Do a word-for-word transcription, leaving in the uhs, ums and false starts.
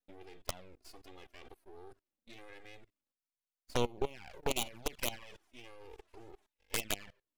where they've done something like that before. You know what I mean? So when I, when I look at it, you know, and I